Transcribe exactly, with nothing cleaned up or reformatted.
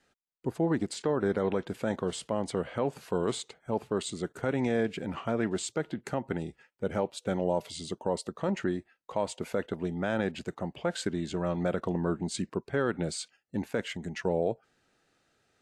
Before we get started, I would like to thank our sponsor, Health First. Health First is a cutting-edge and highly respected company that helps dental offices across the country cost-effectively manage the complexities around medical emergency preparedness, infection control,